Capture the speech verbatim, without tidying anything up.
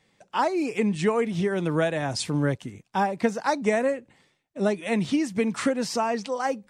I enjoyed hearing the red ass from Ricky because I, I get it. Like, and he's been criticized like